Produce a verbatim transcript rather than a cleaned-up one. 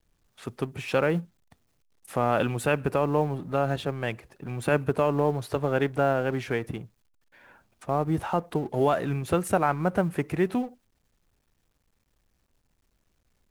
في الطب الشرعي. فالمساعد بتاعه اللي هو مس- ده هشام ماجد، المساعد بتاعه اللي هو مصطفى غريب ده غبي شويتين. فبيتحطوا، هو المسلسل عامة فكرته.